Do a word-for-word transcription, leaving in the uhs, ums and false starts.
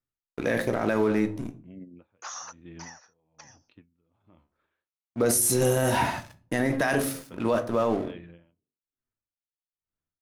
في الاخر علاء ولي الدين. مم، ده حقيقي. دي نقطة أكيد. بس آه، يعني انت عارف الوقت بقى، حقيقية يعني.